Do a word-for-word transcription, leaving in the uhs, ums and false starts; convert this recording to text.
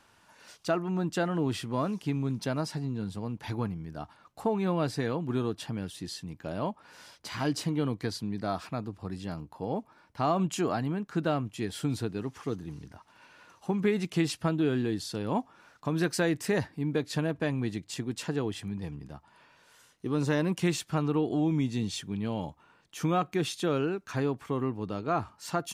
짧은 문자는 오십 원, 긴 문자나 사진 전송은 백 원입니다. 콩 이용하세요. 무료로 참여할 수 있으니까요. 잘 챙겨놓겠습니다. 하나도 버리지 않고 다음 주 아니면 그 다음 주에 순서대로 풀어드립니다. 홈페이지 게시판도 열려 있어요. 검색 사이트에 임백천의 백뮤직 치고 찾아오시면 됩니다. 이번 사연은 게시판으로 오미진 씨군요. 중학교 시절 가요 프로를 보다가 사촌